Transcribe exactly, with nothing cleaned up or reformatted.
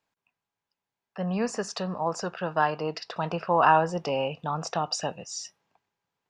The new system also provided twenty-four hours a day, non-stop service.